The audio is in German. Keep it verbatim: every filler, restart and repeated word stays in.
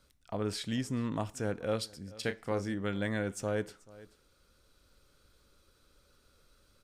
Aber das Schließen macht sie halt erst, die checkt quasi über eine längere Zeit.